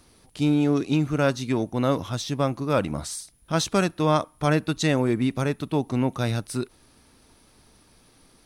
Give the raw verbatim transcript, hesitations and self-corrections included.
金融インフラ事業を行うハッシュバンクがあります。ハッシュパレットはパレットチェーン及びパレットトークンの開発、